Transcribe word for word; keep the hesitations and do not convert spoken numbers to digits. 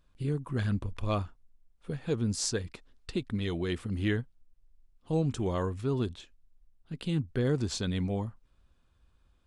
"Dear Grandpapa, for heaven's sake, take me away from here, home to our village. I can't bear this any more."